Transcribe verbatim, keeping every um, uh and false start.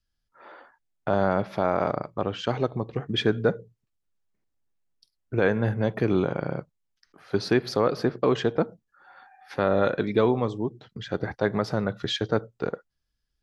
آه فأرشح لك مطروح بشدة، لأن هناك ال- في صيف، سواء صيف أو شتاء، فالجو مظبوط. مش هتحتاج مثلا إنك في الشتاء